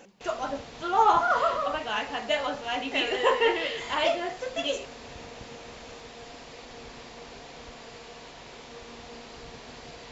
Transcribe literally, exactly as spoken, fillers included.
drop on the floor. Oh my god, I can't. That was my limit. I just did.